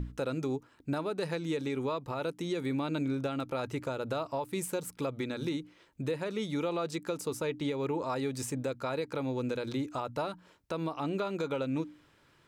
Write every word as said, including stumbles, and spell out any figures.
ಹತ್ತರಂದು ನವದೆಹಲಿಯಲ್ಲಿರುವ ಭಾರತೀಯ ವಿಮಾನ ನಿಲ್ದಾಣ ಪ್ರಾಧಿಕಾರದ ಆಫೀಸರ್ಸ್ ಕ್ಲಬ್ಬಿನಲ್ಲಿ ದೆಹಲಿ ಯೂರಾಲಜಿಕಲ್ ಸೊಸೈಟಿಯವರು ಆಯೋಜಿಸಿದ್ದ ಕಾರ್ಯಕ್ರಮವೊಂದರಲ್ಲಿ ಆತ ತಮ್ಮ ಅಂಗಾಂಗಗಳನ್ನು